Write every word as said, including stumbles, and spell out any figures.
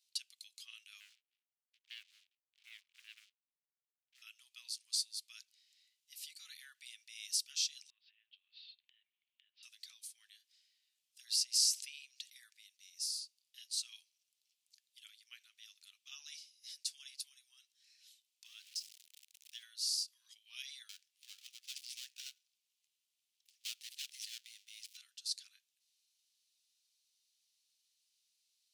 typical condo. Uh, no bells and whistles, but if you go to Airbnb, especially in Los Angeles and Southern California, there's these themed Airbnbs. And so, you know, you might not be able to go to Bali in twenty twenty-one, but there's, or Hawaii or, or other places like that, but they've got these Airbnbs that are just kind of